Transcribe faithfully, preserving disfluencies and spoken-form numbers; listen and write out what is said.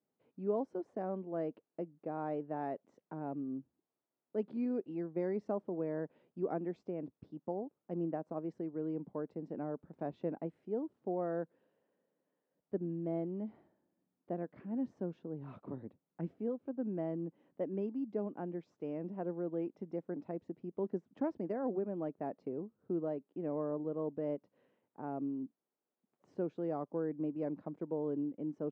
You also sound like a guy that, um, like you, you're very self-aware. You understand people. I mean, that's obviously really important in our profession. I feel for the men that are kind of socially awkward. I feel for the men that maybe don't understand how to relate to different types of people. Because trust me, there are women like that too, who like, you know, are a little bit um, socially awkward, maybe uncomfortable in, in social